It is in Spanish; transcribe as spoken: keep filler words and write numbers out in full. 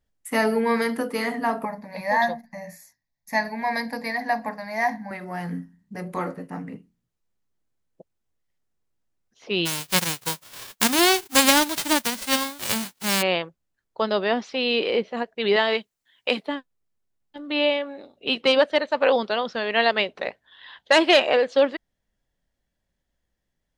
Si algún momento tienes la Te oportunidad, escucho. es, si algún momento tienes la oportunidad, es muy buen deporte también. Sí, qué rico. A mí me llama mucho la atención este, cuando veo así esas actividades. Estas también, y te iba a hacer esa pregunta, ¿no? Se me vino a la mente. ¿Sabes qué? El surf